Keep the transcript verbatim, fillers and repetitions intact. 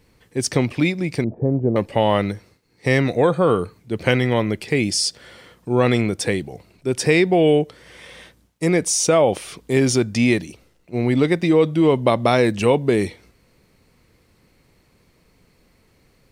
It's completely contingent upon him or her, depending on the case, running the table. The table in itself is a deity. When we look at the Odu of Baba Ejobe,